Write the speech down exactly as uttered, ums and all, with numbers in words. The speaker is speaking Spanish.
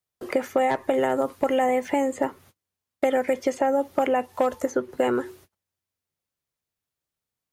que fue apelado por la defensa, pero rechazado por la Corte Suprema.